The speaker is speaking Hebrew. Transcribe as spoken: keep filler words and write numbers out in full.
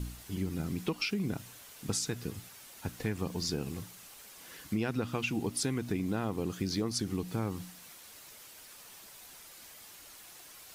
עליונה, מתוך שינה, בסתר, הטבע עוזר לו. מיד לאחר שהוא עוצם את עיניו על חזיון סבלותיו,